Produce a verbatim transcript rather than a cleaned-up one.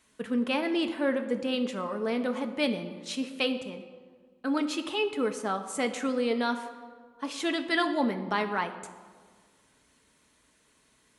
But when Ganymede heard of the danger Orlando had been in, she fainted, and when she came to herself, said truly enough, "I should have been a woman by right."